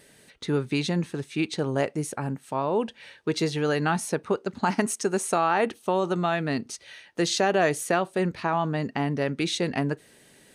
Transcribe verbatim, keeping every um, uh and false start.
to a vision for the future, let this unfold, which is really nice. So put the plans to the side for the moment. The shadow, self-empowerment and ambition, and the